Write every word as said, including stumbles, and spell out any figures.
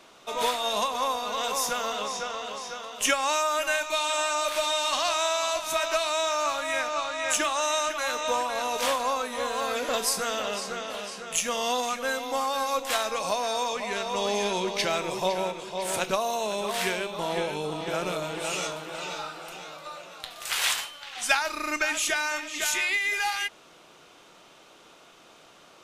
جان بابا فدای جان بابای حسن، جان مادرهای نوکرها فدای مادرش. ضرب شمشیر